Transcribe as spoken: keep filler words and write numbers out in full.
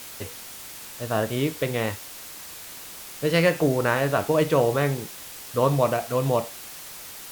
ไอ้สารนี้เป็นไงไม่ใช่แค่กูนะไอ้สัตว์พวกไอ้โจแม่งโดนหมดอะโดนหมด